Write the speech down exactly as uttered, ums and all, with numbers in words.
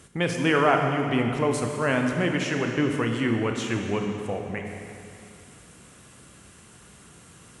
Miss Learight and you being closer friends, maybe she would do for you what she wouldn't for me.